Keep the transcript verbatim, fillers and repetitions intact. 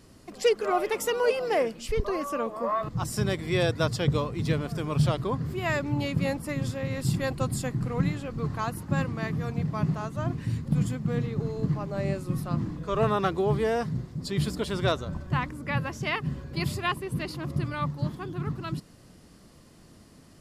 Jak Trzej Królowie, tak samo i my. Świętuję co roku. A synek wie, dlaczego idziemy w tym orszaku? Wie mniej więcej, że jest święto Trzech Króli, że był Kacper, Melchior i Baltazar, którzy byli u Pana Jezusa. Korona na głowie, czyli wszystko się zgadza? Tak, zgadza się. Pierwszy raz jesteśmy w tym roku. W tamtym roku nam się